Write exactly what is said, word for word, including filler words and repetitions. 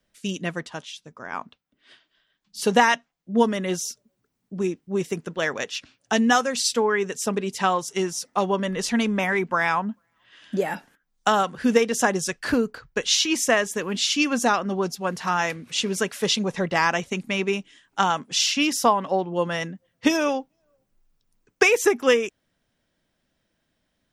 feet never touched the ground. So that woman is, we we think, the Blair Witch. Another story that somebody tells is a woman, is her name Mary Brown? Yeah. Um, who they decide is a kook, but she says that when she was out in the woods one time, she was like fishing with her dad, I think maybe, um, she saw an old woman who basically